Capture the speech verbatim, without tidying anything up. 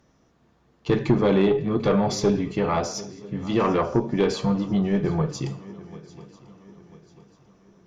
Quelques vallées, notamment celle du Queyras, virent leur population diminuer de moitié.